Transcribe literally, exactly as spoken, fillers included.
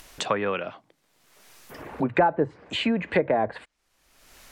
Toyota. We've got this huge pickaxe.